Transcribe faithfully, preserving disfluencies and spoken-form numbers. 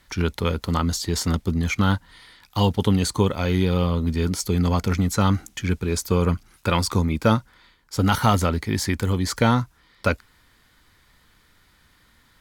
čiže to je to námestie es en pé dnešné, alebo potom neskôr aj, kde stojí nová tržnica, čiže priestor Trnavského mýta, sa nachádzali kedysi trhoviská, tak